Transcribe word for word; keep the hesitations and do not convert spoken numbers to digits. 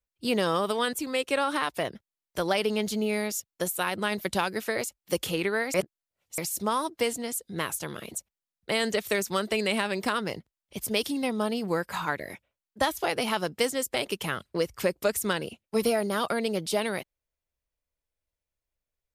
You know, the ones who make it all happen. The lighting engineers, the sideline photographers, the caterers. They're small business masterminds. And if there's one thing they have in common, it's making their money work harder. That's why they have a business bank account with QuickBooks Money, where they are now earning a generous